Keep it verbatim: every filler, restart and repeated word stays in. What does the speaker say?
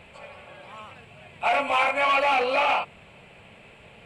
अरे मारने वाला अल्लाह